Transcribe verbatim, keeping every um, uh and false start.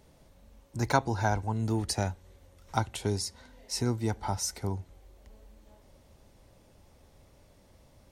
The couple had one daughter, actress Sylvia Pascoe.